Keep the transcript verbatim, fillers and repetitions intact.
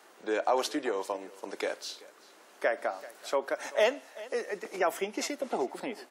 de oude studio van, van de Cats. Kijk aan. Zo kan... En, jouw vriendje zit op de hoek, of niet?